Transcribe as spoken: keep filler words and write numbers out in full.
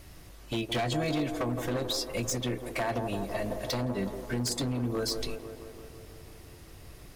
He graduated from Phillips Exeter Academy and attended Princeton University.